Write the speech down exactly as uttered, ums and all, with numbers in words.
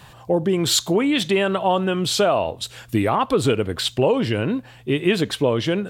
or being squeezed in on themselves. The opposite of explosion is explosion.